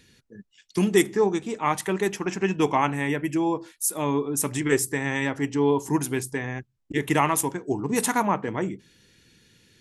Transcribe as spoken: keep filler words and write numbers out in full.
तुम देखते होगे कि आजकल के छोटे छोटे जो दुकान है, या फिर जो अ, सब्जी बेचते हैं, या फिर जो फ्रूट्स बेचते हैं, या किराना शॉप है, वो लोग भी अच्छा कमाते हैं भाई।